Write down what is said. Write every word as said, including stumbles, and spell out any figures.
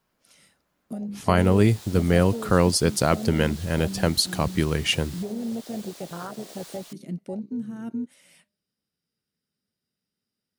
Finally, the male curls its abdomen and attempts copulation. Jungen Müttern, die gerade tatsächlich entbunden haben,